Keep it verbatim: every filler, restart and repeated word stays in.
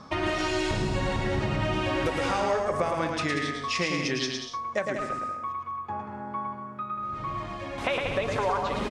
The power of volunteers changes everything. Hey, thanks for watching.